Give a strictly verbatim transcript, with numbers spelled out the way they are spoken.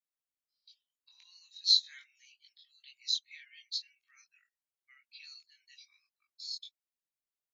All of his family, including his parents and brother, were killed in the Holocaust.